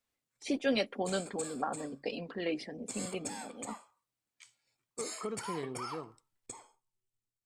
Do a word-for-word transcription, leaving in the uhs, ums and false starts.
시중에 돈은 돈이 많으니까 인플레이션이 생기는 거예요. 그, 그렇게 되는 거죠.